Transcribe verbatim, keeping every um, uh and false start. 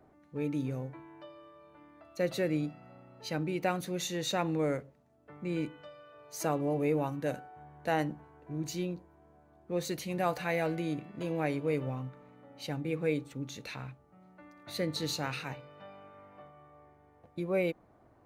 为理由。在这里，想必当初是撒母耳立扫罗为王的，但如今若是听到他要立另外一位王，想必会阻止他，甚至杀害。一位